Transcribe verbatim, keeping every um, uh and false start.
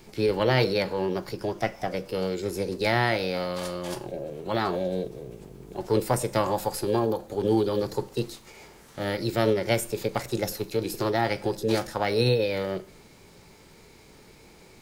Puis voilà, hier on a pris contact avec euh, José Riga et euh, on, voilà, on, encore une fois c'est un renforcement donc pour nous dans notre optique. Euh, Ivan reste et fait partie de la structure du Standard et continue à travailler. Et, euh,